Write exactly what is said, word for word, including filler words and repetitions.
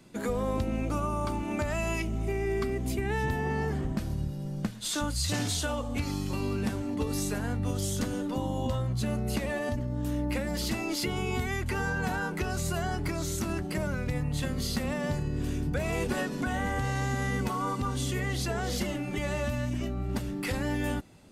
共度每一天，手牵手，一步两步三步四步望着天，看星星一颗两颗三颗四颗连成线，背对背默默许下心愿。